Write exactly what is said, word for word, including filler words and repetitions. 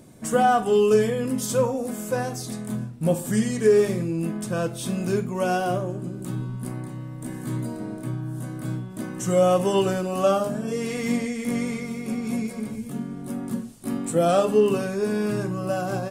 Traveling so fast, my feet ain't touching the ground. Traveling light, traveling light.